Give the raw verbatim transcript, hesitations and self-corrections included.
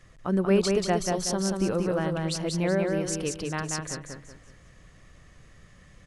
On the way to the vessel, some of the overlanders had narrowly escaped a massacre.